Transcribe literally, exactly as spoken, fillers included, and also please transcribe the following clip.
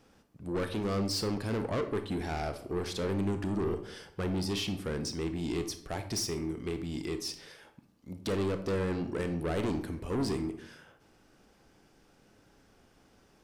working on some kind of artwork you have, or starting a new doodle. My musician friends, maybe it's practicing, maybe it's getting up there and, and writing, composing.